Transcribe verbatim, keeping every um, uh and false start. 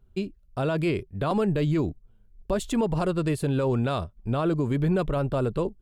అలాగే డామన్ డయ్యు పశ్చిమ భారతదేశంలో ఉన్న నాలుగు విభిన్న ప్రాంతాలతో